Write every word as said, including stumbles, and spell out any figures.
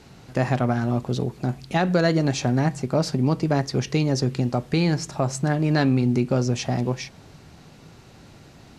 teher a vállalkozóknak. Ebből egyenesen látszik az, hogy motivációs tényezőként a pénzt használni nem mindig gazdaságos.